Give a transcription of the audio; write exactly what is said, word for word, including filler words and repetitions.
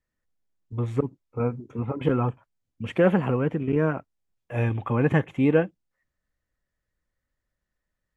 بالظبط، فاهم؟ انت ما تفهمش اللي حصل. المشكله في الحلويات اللي هي آه، مكوناتها كتيره.